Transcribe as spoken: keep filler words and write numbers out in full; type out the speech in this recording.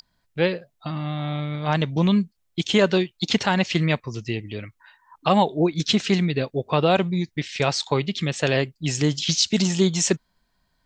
Ve eee, hani bunun iki ya da iki tane film yapıldı diye biliyorum. Ama o iki filmi de o kadar büyük bir fiyaskoydu ki mesela izleyici hiçbir izleyicisi